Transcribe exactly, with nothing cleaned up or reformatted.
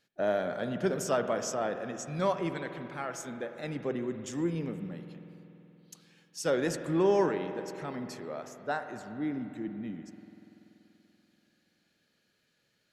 Uh, and you put them side by side, and it's not even a comparison that anybody would dream of making. So this glory that's coming to us, that is really good news.